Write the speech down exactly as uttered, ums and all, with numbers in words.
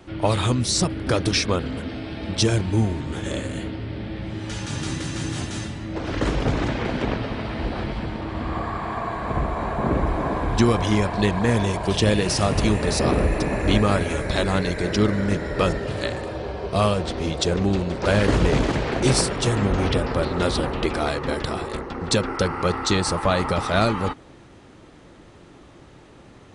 और हम सबका दुश्मन जरमून है। जो अभी अपने मैले कुचैले साथियों के साथ बीमारियां फैलाने के जुर्म में बंद है। आज भी जरमून पैड में इस जन्मोमीटर पर नजर टिकाए बैठा है। जब तक बच्चे सफाई का ख्याल रख